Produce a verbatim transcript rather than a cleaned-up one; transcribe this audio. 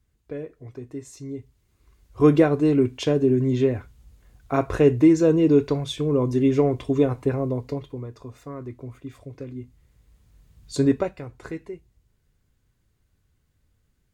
paix ont été signés. Regardez le Tchad et le Niger. Après des années de tensions, leurs dirigeants ont trouvé un terrain d'entente pour mettre fin à des conflits frontaliers. Ce n'est pas qu'un traité.